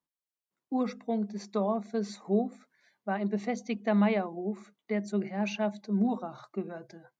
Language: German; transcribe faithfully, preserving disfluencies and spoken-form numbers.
Ursprung des Dorfes Hof war ein befestigter Meierhof, der zur Herrschaft Murach gehörte.